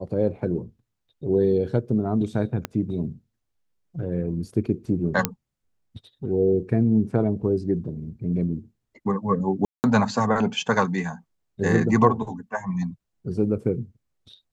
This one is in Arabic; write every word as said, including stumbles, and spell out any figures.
القطعيه الحلوه. وخدت من عنده ساعتها التيبيون، آه، الستيك التيبيون. حلو. وكان فعلا كويس جدا يعني، كان جميل. و- و- والزبده نفسها بقى اللي بتشتغل بيها، آه، الزبده دي فعلا، برضو جبتها منين؟ الزبده فعلا.